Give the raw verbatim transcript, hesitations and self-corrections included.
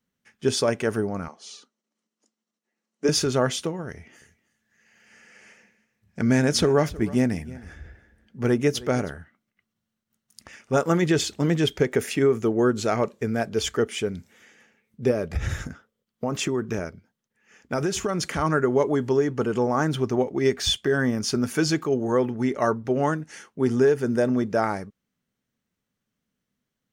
just like everyone else. This is our story. And man, it's a rough beginning, but it gets better. Let, let me just let me just pick a few of the words out in that description. Dead. Once you were dead. Now, this runs counter to what we believe, but it aligns with what we experience. In the physical world, we are born, we live, and then we die.